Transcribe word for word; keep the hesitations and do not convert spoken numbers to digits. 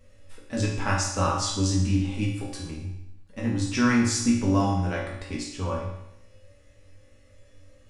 as it passed thus, was indeed hateful to me, and it was during sleep alone that I could taste joy.